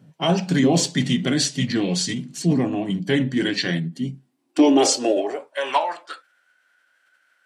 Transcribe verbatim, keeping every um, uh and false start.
Altri ospiti prestigiosi furono in tempi recenti Thomas More e Lord